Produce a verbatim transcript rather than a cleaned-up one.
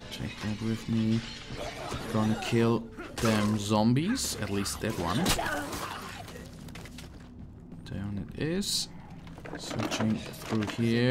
Take that with me. Gonna kill them zombies, at least that one. Down it is. Searching through here.